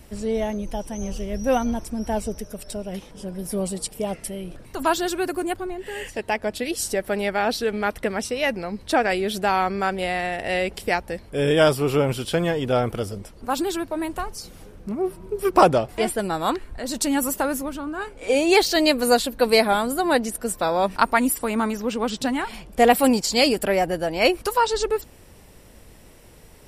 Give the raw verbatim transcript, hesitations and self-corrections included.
Żyje, ani tata nie żyje. Byłam na cmentarzu tylko wczoraj, żeby złożyć kwiaty. To ważne, żeby tego dnia pamiętać? Tak, oczywiście, ponieważ matkę ma się jedną. Wczoraj już dałam mamie kwiaty. Ja złożyłem życzenia i dałem prezent. Ważne, żeby pamiętać? No, wypada. Jestem mamą. Życzenia zostały złożone? Jeszcze nie, bo za szybko wyjechałam z domu, a dziecko spało. A pani swojej mamie złożyła życzenia? Telefonicznie, jutro jadę do niej. To ważne, żeby...